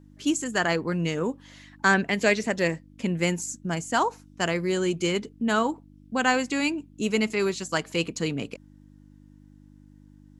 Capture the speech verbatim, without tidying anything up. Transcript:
pieces that I were new. Um, and so I just had to convince myself that I really did know what I was doing, even if it was just like fake it till you make it.